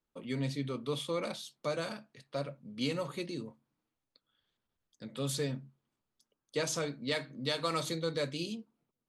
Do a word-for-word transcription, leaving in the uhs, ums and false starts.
yo necesito dos horas para estar bien objetivo. Entonces, ya, sab- ya, ya conociéndote a ti,